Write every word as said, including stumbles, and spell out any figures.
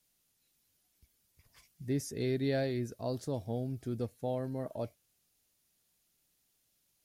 This area is also home to the former Ottawa Hockey Club.